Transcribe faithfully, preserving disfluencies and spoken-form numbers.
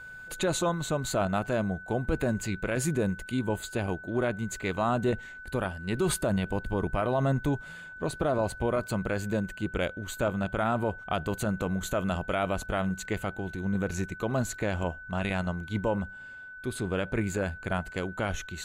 Časom som sa na tému kompetencií prezidentky vo vzťahu k úradníckej vláde, ktorá nedostane podporu parlamentu, rozprával s poradcom prezidentky pre ústavné právo a docentom ústavného práva z Právnickej fakulty Univerzity Komenského Marianom Gibom. Tu sú v repríze krátke ukážky z